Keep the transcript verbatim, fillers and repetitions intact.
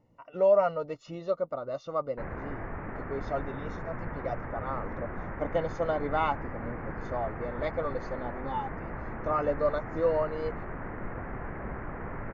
loro hanno deciso che per adesso va bene così, che quei soldi lì sono stati impiegati per altro, perché ne sono arrivati comunque di soldi, e non è che non ne siano arrivati, tra le donazioni,